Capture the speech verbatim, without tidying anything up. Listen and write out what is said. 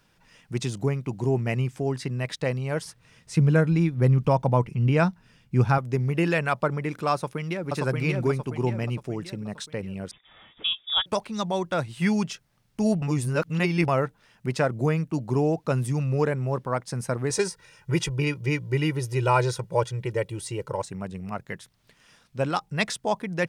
which is going to grow many folds in next ten years. Similarly, when you talk about India, you have the middle and upper middle class of India, which is again going to grow many folds in next ten years. Talking about a huge two which are going to grow, consume more and more products and services, which be, we believe is the largest opportunity that you see across emerging markets. The la- next pocket that